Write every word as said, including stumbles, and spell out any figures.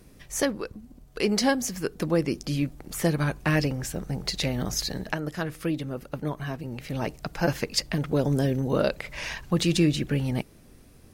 So in terms of the, the way that you said about adding something to Jane Austen and the kind of freedom of, of not having, if you like, a perfect and well-known work, what do you do? Do you bring in